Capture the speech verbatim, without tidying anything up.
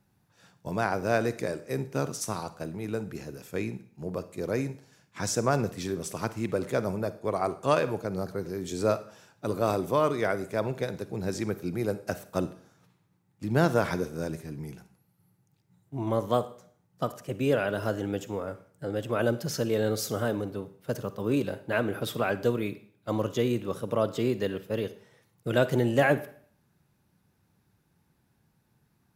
ومع ذلك الإنتر صعق الميلان بهدفين مبكرين حسما النتيجة لمصلحته، بل كان هناك كرة على القائم وكان هناك ركلة جزاء ألغاها الفار، يعني كان ممكن أن تكون هزيمة الميلان أثقل. لماذا حدث ذلك الميلان؟ ما الضغط ضغط كبير على هذه المجموعة. المجموعة لم تصل إلى نصف نهائي منذ فترة طويلة. نعم الحصول على الدوري أمر جيد وخبرات جيدة للفريق، ولكن اللعب